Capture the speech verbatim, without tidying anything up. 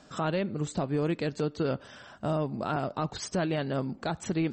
ხარე რუსთავი ორი კერძოდ აქვს ძალიან მკაცრი